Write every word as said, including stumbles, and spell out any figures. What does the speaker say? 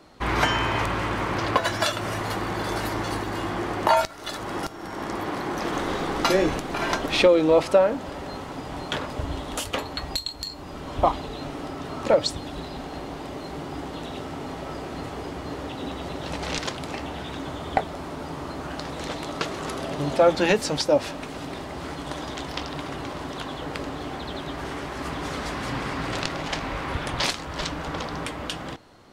Okay, showing off time. Ah, proost. Time to hit some stuff.